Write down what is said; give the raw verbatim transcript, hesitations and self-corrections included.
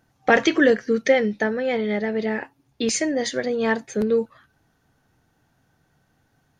Partikulek duten tamainaren arabera izen desberdina hartzen du.